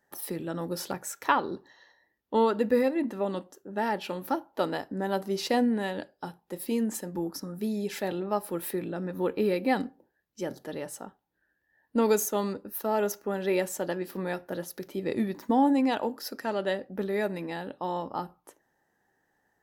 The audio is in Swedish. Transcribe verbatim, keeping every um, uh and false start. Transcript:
fylla något slags kall. Och det behöver inte vara något världsomfattande, men att vi känner att det finns en bok som vi själva får fylla med vår egen hjälteresa. Något som för oss på en resa där vi får möta respektive utmaningar och så kallade belöningar av att